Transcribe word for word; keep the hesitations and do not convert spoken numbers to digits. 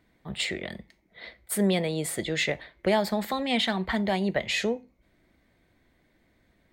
取人。字面的意思就是不要从封面上判断一本书。